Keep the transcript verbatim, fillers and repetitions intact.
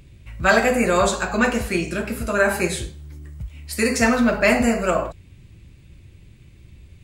Βάλε κάτι ροζ, ακόμα και φίλτρο και φωτογραφίσου. Στήριξέ μας με πέντε ευρώ.